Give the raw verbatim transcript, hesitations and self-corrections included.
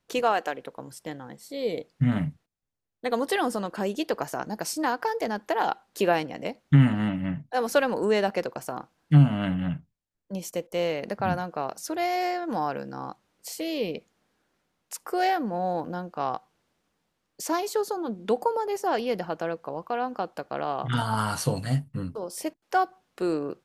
着替えたりとかもしてないし、うん。なんかもちろんその会議とかさ、なんかしなあかんってなったら着替えんやで。うんうんでもそれも上だけとかさ、うん。うんうんにしてて、だからうん。なんかそれもあるなし、机もなんか最初そのどこまでさ家で働くかわからんかったから、うん。ああ、そうね。うん。そうセットアップ